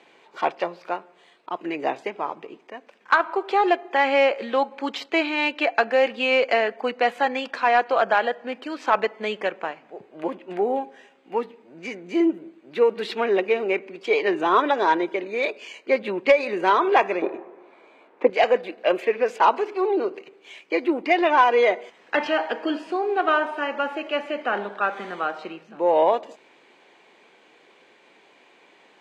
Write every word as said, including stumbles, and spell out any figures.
खर्चा उसका अपने घर से बाप देखता था। आपको क्या लगता है, लोग पूछते हैं कि अगर ये आ, कोई पैसा नहीं खाया तो अदालत में क्यों साबित नहीं कर पाए? वो वो वो, वो जि, जिन जो दुश्मन लगे होंगे पीछे इल्जाम लगाने के लिए, ये झूठे इल्जाम लग रहे हैं, फिर अगर फिर फिर साबित क्यों नहीं होते? ये झूठे लगा रहे हैं। अच्छा, कुलसूम नवाज साहिबा से कैसे ताल्लुकात है नवाज शरीफ साहब? बहुत